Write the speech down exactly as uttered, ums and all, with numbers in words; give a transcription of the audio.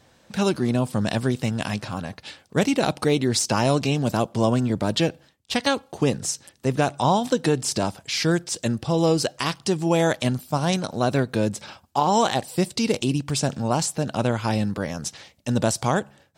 Pellegrino from Everything Iconic. Ready to upgrade your style game without blowing your budget? Check out Quince. They've got all the good stuff, shirts and polos, activewear, and fine leather goods, all at fifty to eighty percent less than other high-end brands. And the best part?